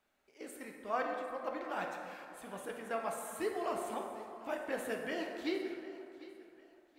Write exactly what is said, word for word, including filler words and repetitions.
escritório de contabilidade. Se você fizer uma simulação, vai perceber que